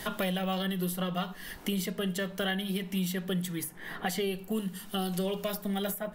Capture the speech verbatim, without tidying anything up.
पहिला भाग आणि दुसरा भाग तीनशे पंच्याहत्तर आणि हे तीनशे पंचवीस असे एकूण जवळपास तुम्हाला सात